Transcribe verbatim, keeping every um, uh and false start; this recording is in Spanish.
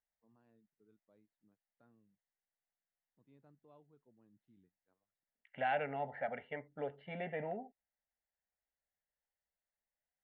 más en el interior del país, no es tan, no tiene tanto auge como en Chile, digamos así. Claro, no, o sea, por ejemplo, Chile y Perú